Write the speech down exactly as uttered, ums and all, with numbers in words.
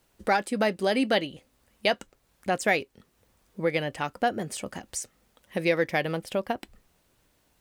Brought to you by Bloody Buddy. Yep, that's right. We're going to talk about menstrual cups. Have you ever tried a menstrual cup?